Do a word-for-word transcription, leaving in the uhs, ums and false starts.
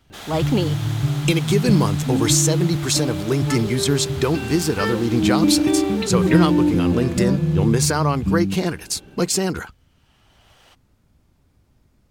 Like me. In a given month, over seventy percent of LinkedIn users don't visit other leading job sites. So if you're not looking on LinkedIn, you'll miss out on great candidates like Sandra.